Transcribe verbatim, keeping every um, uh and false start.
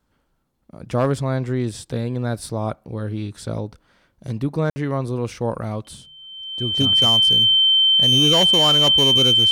Uh, Jarvis Landry is staying in that slot where he excelled. And Duke Landry runs little short routes. Duke, Duke Johnson. Johnson. And he was also lining up a little bit as